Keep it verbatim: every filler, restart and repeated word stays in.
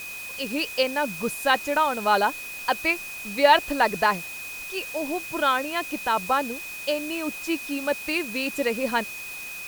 ਇਹ ਇੰਨਾ ਗੁੱਸਾ ਚੜ੍ਹਾਉਣ ਵਾਲਾ ਅਤੇ ਵਿਅਰਥ ਲੱਗਦਾ ਹੈ ਕੀ ਉਹ ਪੁਰਾਣੀਆਂ ਕਿਤਾਬਾਂ ਨੂੰ ਇੰਨੀ ਉੱਚੀ ਕੀਮਤ 'ਤੇ ਵੇਚ ਰਹੇ ਹਨ।